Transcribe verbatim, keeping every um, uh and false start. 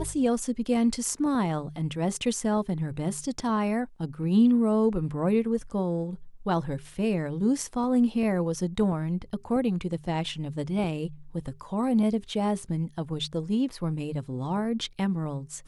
Graciosa began to smile and dressed herself in her best attire, a green robe embroidered with gold, while her fair, loose-falling hair was adorned, according to the fashion of the day, with a coronet of jasmine of which the leaves were made of large emeralds.